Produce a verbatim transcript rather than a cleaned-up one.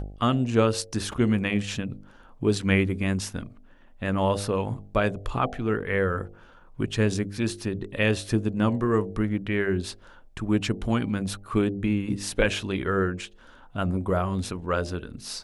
unjust discrimination was made against them, and also by the popular error which has existed as to the number of brigadiers to which appointments could be specially urged on the grounds of residence.